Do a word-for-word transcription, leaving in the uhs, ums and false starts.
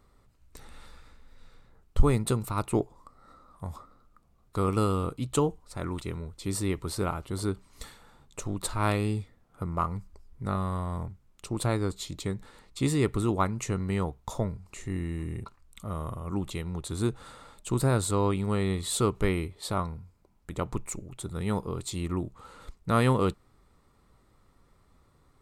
拖延症发作哦，隔了一周才录节目，其实也不是啦，就是出差很忙。那出差的期间，其实也不是完全没有空去呃录节目，只是出差的时候，因为设备上比较不足，只能用耳机录。那用耳